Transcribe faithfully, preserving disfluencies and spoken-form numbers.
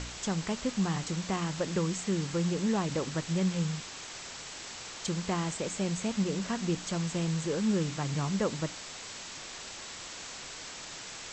trong cách thức mà chúng ta vẫn đối xử với những loài động vật nhân hình. Chúng ta sẽ xem xét những khác biệt trong gen giữa người và nhóm động vật.